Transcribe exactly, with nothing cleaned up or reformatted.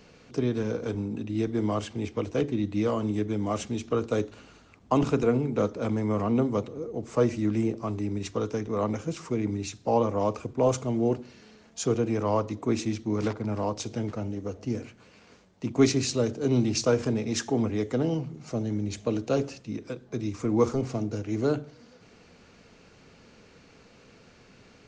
trede in die J B Mars munisipaliteit, het die D A in die J B Mars munisipaliteit aangedring dat 'n memorandum wat op vyf Julie aan die munisipaliteit oorhandig is, voor die munisipale raad geplaas kan word, sodat die raad die kwessies behoorlik in 'n raadsitting kan debatteer. Die kwessie sluit in die stygende Eskom rekening van die munisipaliteit, die, die verhoging van tariewe,